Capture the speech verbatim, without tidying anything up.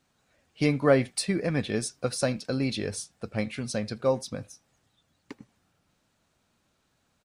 He engraved two images of Saint Eligius, the patron saint of goldsmiths.